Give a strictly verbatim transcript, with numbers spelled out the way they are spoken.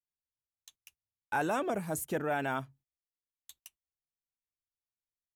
Alamar hasken rana